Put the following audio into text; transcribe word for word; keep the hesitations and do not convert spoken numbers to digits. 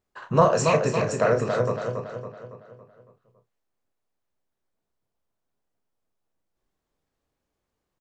ناقص حته الاستعداد للخطر.